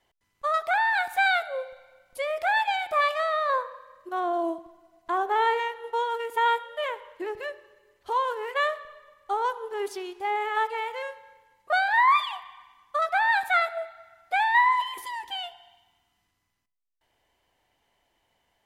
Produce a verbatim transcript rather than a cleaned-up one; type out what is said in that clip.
お母さん、疲れたよ。もう、甘えん坊さんね。ふふ、ほら、おんぶしてあげる。わーい、お母さん、大好き。